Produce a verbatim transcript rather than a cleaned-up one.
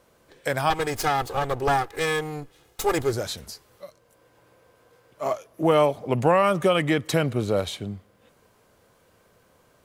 And how many times on the block in twenty possessions? Uh, well, LeBron's going to get ten possessions.